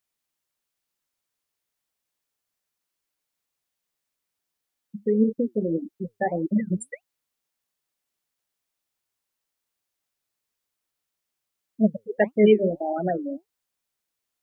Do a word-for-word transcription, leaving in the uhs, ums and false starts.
そういうところに行ったらいいです。なんか使ってるのが合わないね。